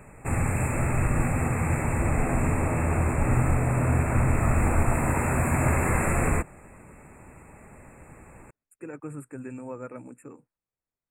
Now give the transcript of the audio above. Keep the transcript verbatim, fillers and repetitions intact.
Es que la cosa es que el de nuevo agarra mucho